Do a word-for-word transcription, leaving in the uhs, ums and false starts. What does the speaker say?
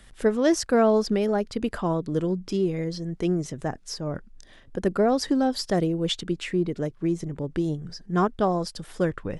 Frivolous girls may like to be called little dears and things of that sort, but the girls who love study wish to be treated like reasonable beings, not dolls to flirt with.